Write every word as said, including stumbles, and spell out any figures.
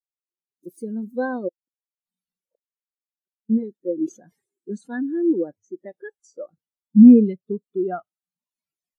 Mutta siellä on valtava myötensä, jos vain haluat sitä katsoa. Meille tuttuja